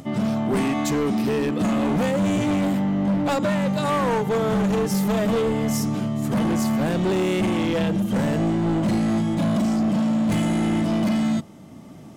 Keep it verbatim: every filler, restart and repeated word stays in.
We took him away, a bag over his face, from his family and friends.